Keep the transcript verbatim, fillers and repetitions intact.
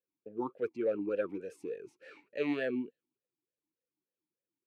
work with you on whatever this is. And